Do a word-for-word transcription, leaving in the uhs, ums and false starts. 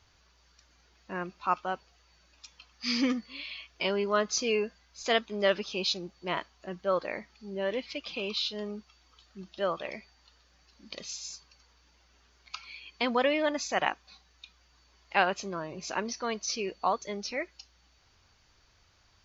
um, pop up. And we want to set up the notification mat uh, builder. Notification builder. This. And what do we want to set up? Oh, it's annoying. So I'm just going to Alt Enter.